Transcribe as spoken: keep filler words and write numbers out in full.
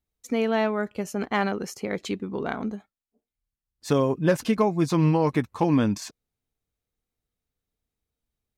Nele. I work as an analyst here at G B Bolander. So let's kick off with some market comments.